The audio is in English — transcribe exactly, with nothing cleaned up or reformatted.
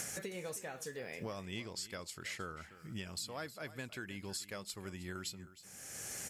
what the Eagle Scouts are doing. Well, and the Eagle Scouts for sure. You know, so I've I've mentored Eagle Scouts over the years, and